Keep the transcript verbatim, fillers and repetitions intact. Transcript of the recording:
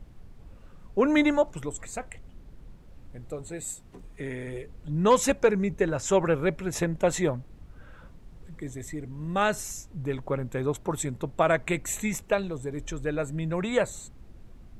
Un mínimo, pues los que saquen. Entonces, eh, no se permite la sobrerepresentación, es decir, más del cuarenta y dos por ciento, para que existan los derechos de las minorías.